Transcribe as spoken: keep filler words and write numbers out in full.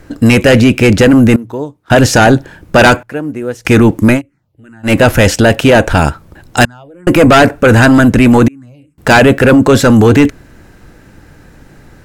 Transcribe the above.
नेताजी के जन्मदिन को हर साल पराक्रम दिवस के रूप में मनाने का फैसला किया था। अनावरण के बाद प्रधानमंत्री मोदी ने कार्यक्रम को संबोधित